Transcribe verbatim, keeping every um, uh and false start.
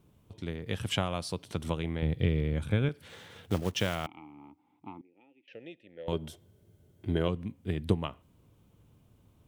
לאיך אפשר לעשות את הדברים אחרת, למרות שהאמירה הראשונית היא מאוד מאוד דומה.